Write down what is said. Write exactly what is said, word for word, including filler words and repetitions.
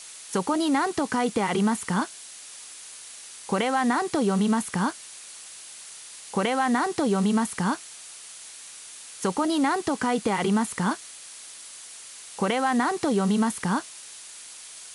そこに何と書いてありますか？これは何と読みますか？これは何と読みますか？そこに何と書いてありますか？これは何と読みますか？